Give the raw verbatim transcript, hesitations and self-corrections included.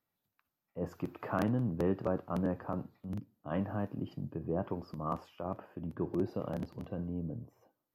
Es gibt keinen weltweit anerkannten einheitlichen Bewertungsmaßstab für die Größe eines Unternehmens.